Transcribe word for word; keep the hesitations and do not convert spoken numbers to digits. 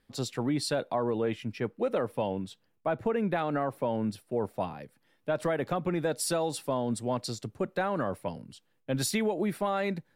us to reset our relationship with our phones by putting down our phones for five. That's right, a company that sells phones wants us to put down our phones. And to see what we find,